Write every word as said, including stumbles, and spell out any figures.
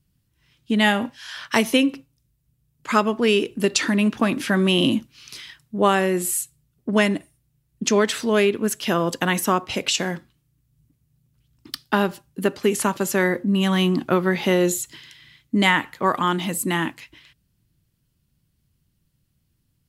You know, I think probably the turning point for me was when George Floyd was killed and I saw a picture of the police officer kneeling over his neck or on his neck.